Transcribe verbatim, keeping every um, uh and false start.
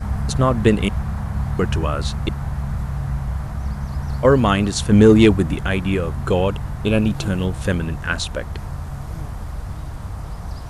has not been inward to us. Our mind is familiar with the idea of God in an eternal feminine aspect.